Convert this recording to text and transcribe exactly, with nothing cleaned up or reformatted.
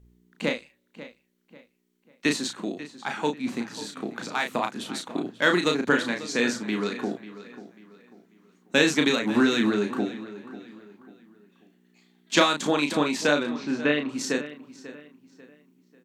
Okay. This is cool. I hope you think this is cool, because I thought this was cool. Everybody look at the person next to you and say, this is going to be really cool. This is going to be like really, really cool. John twenty, twenty-seven says, then he said,